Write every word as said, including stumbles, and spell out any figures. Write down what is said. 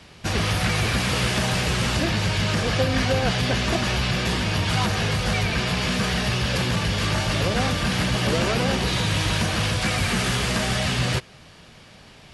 Voilà, voilà.